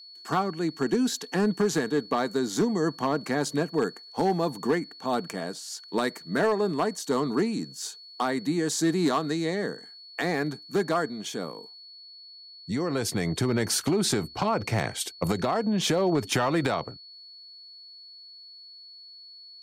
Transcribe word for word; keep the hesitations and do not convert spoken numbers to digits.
Proudly produced and presented by the Zoomer Podcast Network, home of great podcasts like Marilyn Lightstone Reads, Idea City on the Air, and The Garden Show. You're listening to an exclusive podcast of The Garden Show with Charlie Dobbin.